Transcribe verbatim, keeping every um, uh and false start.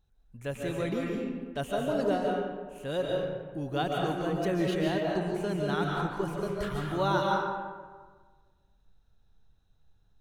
जसे वडील तसा मुलगा. सर, उगाच लोकांच्या विषयात तुमचं नाक खुपसणं थांबवा.